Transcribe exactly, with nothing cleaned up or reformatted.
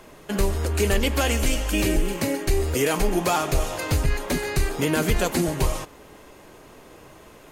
kinanipa riziki, ila Mungu Baba nina vita kubwa.